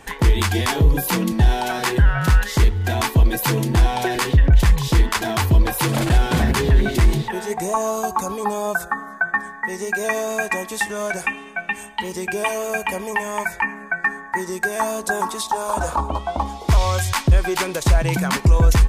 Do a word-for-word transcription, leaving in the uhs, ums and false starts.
Pretty girl who's so naughty, shake that for me so naughty, shake that for me so naughty. Pretty girl coming off, pretty girl don't you slow down. Pretty girl coming off, pretty girl don't you slow down. Pause, every time the shawty come close,